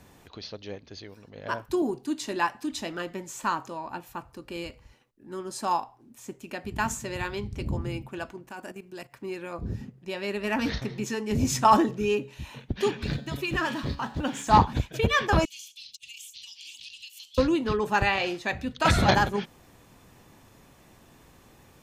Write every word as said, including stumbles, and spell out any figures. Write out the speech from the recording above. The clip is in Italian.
questa gente, secondo me. Ma eh. tu, tu, ce l'hai, tu ci hai mai pensato al fatto che, non lo so, se ti capitasse veramente come in quella puntata di Black Mirror di avere veramente bisogno di soldi, tu fino a non lo so, fino a dove ti spingeresti? Io quello che ha fatto lui non lo farei, cioè piuttosto ad arrubare